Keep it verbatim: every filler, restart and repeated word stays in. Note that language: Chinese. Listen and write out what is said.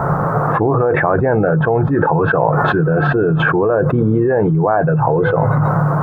符合条件的中继投手指的是除了第一任以外的投手。